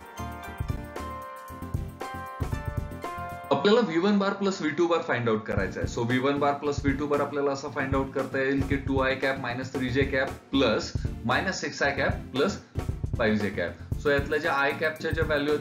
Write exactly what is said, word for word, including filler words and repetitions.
आपल्याला V one bar plus V two बार find out करायचा आहे. सो V one bar plus V two बार आपल्याला असं फाइंड आउट करता येईल की to i cap minus three J cap plus minus six i cap plus five J cap. सो यातल्या ज्या आय captcha ज्या व्हॅल्यू